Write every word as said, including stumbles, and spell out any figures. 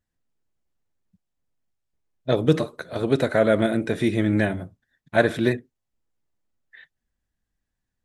أغبطك أغبطك على ما أنت فيه من نعمة. عارف ليه؟